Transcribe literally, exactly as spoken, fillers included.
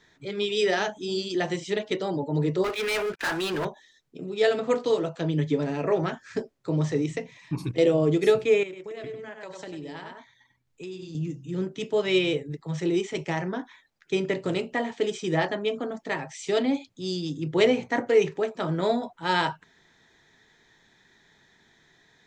en mi vida y las decisiones que tomo, como que todo tiene un camino, y a lo mejor todos los caminos llevan a Roma, como se dice, pero yo creo que puede haber una causalidad y, y un tipo de, de, ¿cómo se le dice? Karma, que interconecta la felicidad también con nuestras acciones y, y puedes estar predispuesta o no a